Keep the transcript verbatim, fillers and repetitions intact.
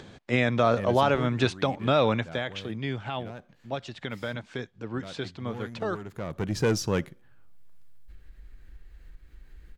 And, uh, and a lot of them just don't know. And if they actually way. knew how not, much it's going to benefit the root system of their turf. The word of God. But he says, like,